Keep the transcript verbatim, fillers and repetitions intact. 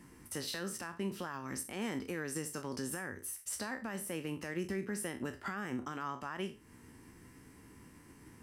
To show-stopping flowers and irresistible desserts, start by saving thirty-three percent with Prime on all body